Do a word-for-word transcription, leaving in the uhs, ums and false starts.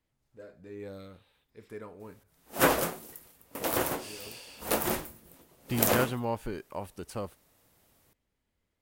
that they uh if they don't win. You know? Do you judge them off it off the tough